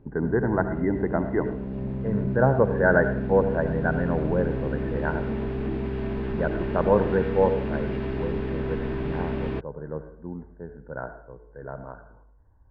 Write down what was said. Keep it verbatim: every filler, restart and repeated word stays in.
Entender en la siguiente canción. Entrádose a la esposa en el ameno huerto de Gerardo, y a su sabor reposa el sueño resignado sobre los dulces brazos de la mano.